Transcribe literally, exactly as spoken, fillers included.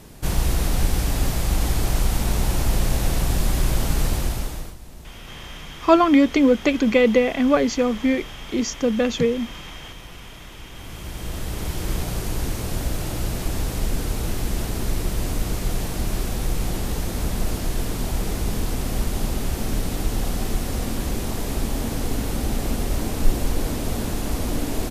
How long do you think it will take to get there, and what is your view is the best way?